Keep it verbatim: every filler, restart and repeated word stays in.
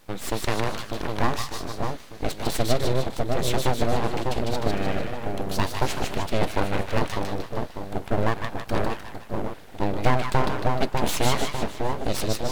c'est ça, et c'est pour cela que la chanson de l'air nous approche, que je peux faire un plâtre un peu là, donc dans le temps, de poussière, et c'est